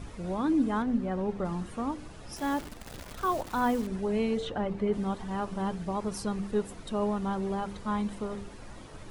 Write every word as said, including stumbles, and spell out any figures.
One young yellow-brown frog said, "How I wish I did not have that bothersome fifth toe on my left hind foot."